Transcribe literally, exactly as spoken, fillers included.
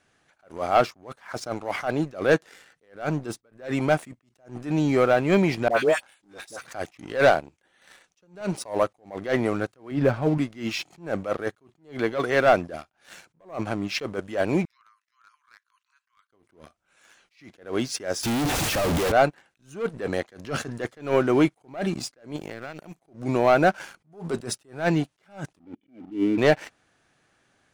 هەروەهاش وەک حەسەن ڕۆحانی دەڵێت ئێران دەستبەرداری مافی پیتاندنی یۆرانیۆمیش نابێت لەسەر خاکی ئێران. چەندان ساڵە کۆمەلگای نێونەتەوەی لە هەوڵی گەیشتنە بە ڕێکەوتنێک لەگەڵ ئێراندا، بەڵام هەمیشە بە بیانووی شیکەرەوەی سیاسی چاودێران زۆر دەمێکە جەخت دەکەنەوە لەوەی کۆماری ئیسلامی ئێران ئەم کۆبوونەوانە بۆ بەدەستێنانی کات بێنێ